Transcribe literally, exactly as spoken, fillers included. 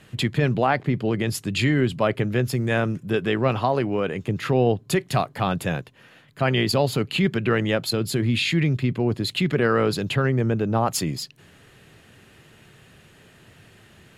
to pin black people against the Jews by convincing them that they run Hollywood and control TikTok content. Kanye's also Cupid during the episode, so he's shooting people with his Cupid arrows and turning them into Nazis.